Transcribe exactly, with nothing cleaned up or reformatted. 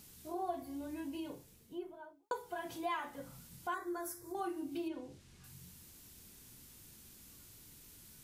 Родину любил и врагов проклятых под Москвою бил.